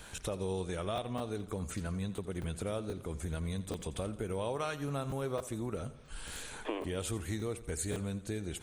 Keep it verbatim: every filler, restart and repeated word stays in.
estado de alarma, del confinamiento perimetral, del confinamiento total, pero ahora hay una nueva figura que ha surgido especialmente después